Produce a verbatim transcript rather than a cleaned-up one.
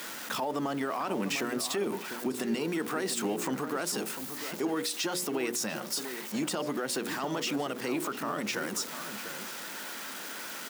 Call them on your auto insurance too, with the Name Your Price tool from Progressive. It works just the way it sounds. You tell Progressive how much you want to pay for car insurance,